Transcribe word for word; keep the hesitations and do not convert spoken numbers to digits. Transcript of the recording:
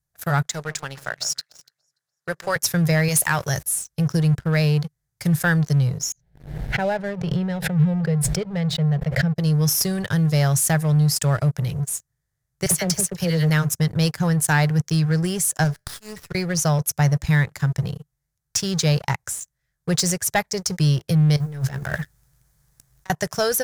for October twenty-first. Reports from various outlets, including Parade, confirmed the news. However, the email from HomeGoods did mention that the company will soon unveil several new store openings. This anticipated announcement may coincide with the release of Q three results by the parent company, T J X, which is expected to be in mid-November. At the close of